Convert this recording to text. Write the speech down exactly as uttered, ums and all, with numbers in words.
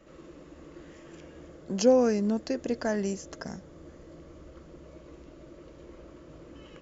джой ну ты приколистка